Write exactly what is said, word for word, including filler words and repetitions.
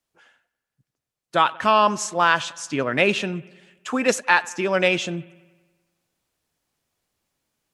dot com slash Steeler Nation. Tweet us at Steeler Nation.